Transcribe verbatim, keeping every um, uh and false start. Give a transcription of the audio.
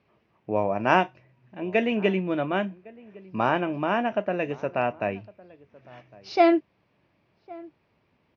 Wow anak, ang galing-galing mo naman. Manang-mana ka talaga sa tatay. Siyempre,